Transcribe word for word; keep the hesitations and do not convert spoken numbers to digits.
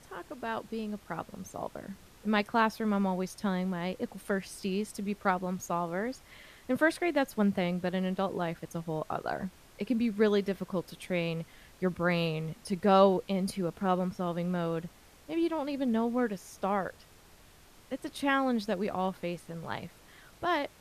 talk about being a problem solver. In my classroom, I'm always telling my ickle firsties to be problem solvers. In first grade, that's one thing, but in adult life, it's a whole other. It can be really difficult to train your brain to go into a problem-solving mode. Maybe you don't even know where to start. It's a challenge that we all face in life, but